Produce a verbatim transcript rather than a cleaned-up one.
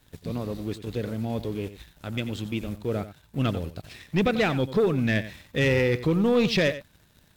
detto, no? Dopo questo terremoto che abbiamo subito ancora una volta. Ne parliamo con, eh, con noi c'è